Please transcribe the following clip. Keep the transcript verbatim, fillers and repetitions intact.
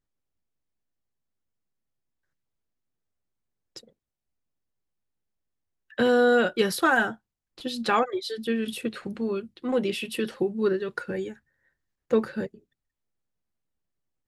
呃，也算啊，就是只要你是就是去徒步，目的是去徒步的就可以啊，都可以。